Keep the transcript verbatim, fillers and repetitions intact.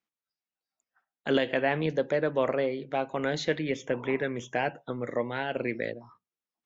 A l'Acadèmia de Pere Borrell va conèixer i establir amistat amb Romà Ribera.